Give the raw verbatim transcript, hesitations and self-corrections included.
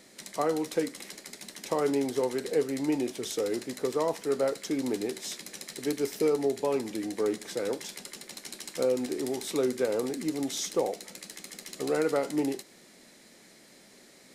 I will take timings of it every minute or so, because after about two minutes a bit of thermal binding breaks out and it will slow down, even stop. Around about minute